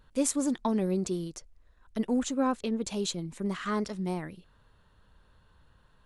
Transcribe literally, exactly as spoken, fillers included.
This was an honor indeed, an autographed invitation from the hand of Mary.